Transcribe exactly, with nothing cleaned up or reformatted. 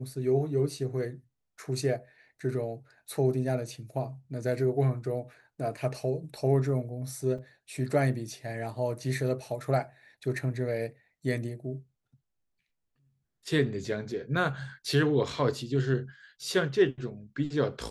公司尤尤其会出现这种错误定价的情况。那在这个过程中，那他投投入这种公司去赚一笔钱，然后及时的跑出来，就称之为验低估。谢谢你的讲解。那其实我好奇，就是像这种比较